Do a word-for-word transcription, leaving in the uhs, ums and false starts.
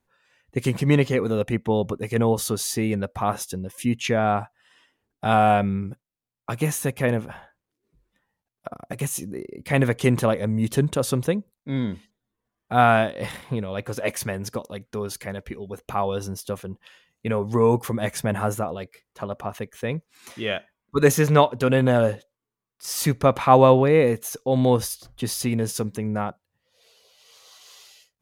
they can communicate with other people, but they can also see in the past and the future. Um, I guess they're kind of, I guess, kind of akin to like a mutant or something. Mm. Uh, you know, like because X-Men's got like those kind of people with powers and stuff, and you know, Rogue from X-Men has that like telepathic thing. Yeah, but this is not done in a superpower way. It's almost just seen as something that